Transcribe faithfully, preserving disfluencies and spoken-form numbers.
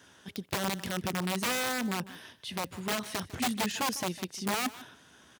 qui te permet de grimper dans les arbres, tu vas pouvoir faire plus de choses. C'est effectivement